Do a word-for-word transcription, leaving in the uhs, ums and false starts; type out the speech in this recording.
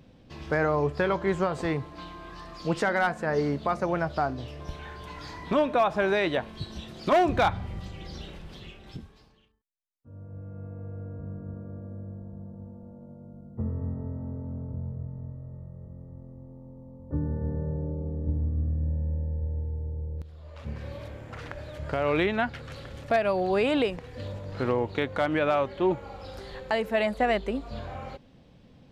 Pero usted lo quiso así. Muchas gracias y pase buenas tardes. Nunca va a ser de ella. ¡Nunca! Carolina. Pero Willy. ¿Pero qué cambio has dado tú? A diferencia de ti.